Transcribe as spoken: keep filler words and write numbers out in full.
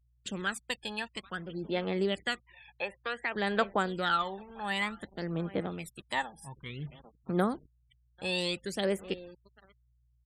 mucho más pequeños que cuando vivían en libertad. Esto es hablando cuando aún no eran totalmente domesticados, okay. ¿no? Eh, tú sabes que